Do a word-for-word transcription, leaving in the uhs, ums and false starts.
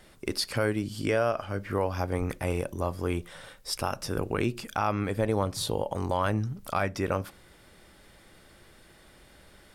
It's Cody here. I hope you're all having a lovely start to the week. Um, if anyone saw online, I did on